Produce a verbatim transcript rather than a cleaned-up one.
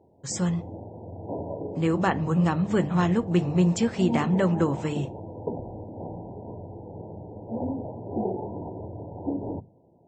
Xuân. Nếu bạn muốn ngắm vườn hoa lúc bình minh trước khi đám đông đổ về,